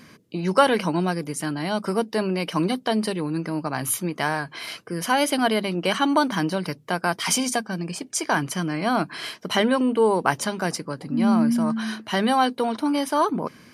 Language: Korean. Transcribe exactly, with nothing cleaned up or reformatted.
육아를 경험하게 되잖아요. 그것 때문에 경력 단절이 오는 경우가 많습니다. 그 사회생활이라는 게 한 번 단절됐다가 다시 시작하는 게 쉽지가 않잖아요. 그래서 발명도 마찬가지거든요. 음. 그래서 발명 활동을 통해서 뭐